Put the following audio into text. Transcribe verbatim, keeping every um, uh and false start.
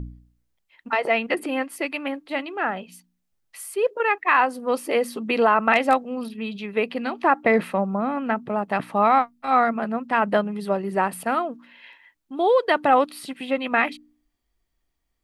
Mas ainda assim é do segmento de animais. Se por acaso você subir lá mais alguns vídeos e ver que não está performando na plataforma, não está dando visualização, muda para outros tipos de animais.